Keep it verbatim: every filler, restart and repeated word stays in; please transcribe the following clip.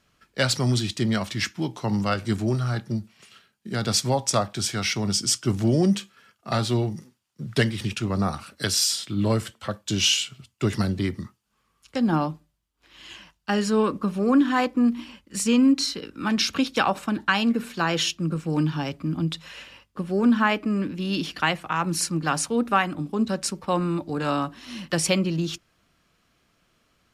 Erstmal muss ich dem ja auf die Spur kommen, weil Gewohnheiten, ja, das Wort sagt es ja schon, es ist gewohnt, also denke ich nicht drüber nach. Es läuft praktisch durch mein Leben. Genau. Also Gewohnheiten sind, man spricht ja auch von eingefleischten Gewohnheiten. Und Gewohnheiten wie ich greife abends zum Glas Rotwein, um runterzukommen, oder das Handy liegt